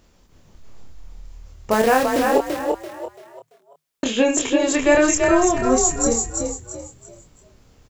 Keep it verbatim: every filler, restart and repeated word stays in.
Парад Нижегородской области.